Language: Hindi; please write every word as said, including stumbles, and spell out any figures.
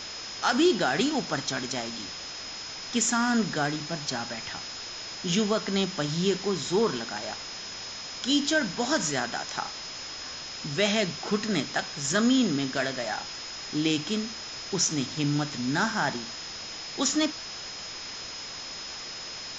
अभी गाड़ी ऊपर चढ़ जाएगी। किसान गाड़ी पर जा बैठा। युवक ने पहिए को जोर लगाया। कीचड़ बहुत ज्यादा था। वह घुटने तक जमीन में गड़ गया, लेकिन उसने हिम्मत न हारी। उसने